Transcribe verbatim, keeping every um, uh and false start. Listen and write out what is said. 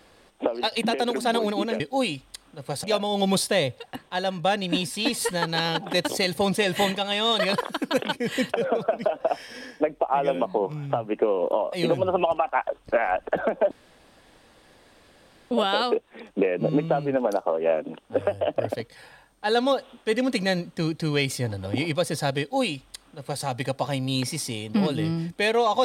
Sabi, uh, itatanong ko sana una-una, uy, hindi ako mangungumusta eh. Alam ba ni Missus na nag-cellphone-cellphone ka ngayon? Nagpaalam ako. Sabi ko, oh, ito muna sa mga bata. Wow. Then, mm. nagsabi naman ako, yan. uh, perfect. Alam mo, pwede mo tignan two, two ways yan. Ano? Yung iba sasabi, uy, nagpasabi ka pa kay Missus eh. Mm-hmm. eh. Pero ako,